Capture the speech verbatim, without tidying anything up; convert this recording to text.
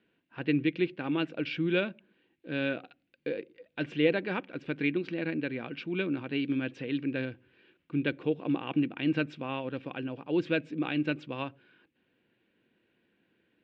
hat ihn wirklich damals als Schüler, äh, äh, als Lehrer gehabt, als Vertretungslehrer in der Realschule. Und da hat er eben erzählt, wenn der Günter Koch am Abend im Einsatz war oder vor allem auch auswärts im Einsatz war,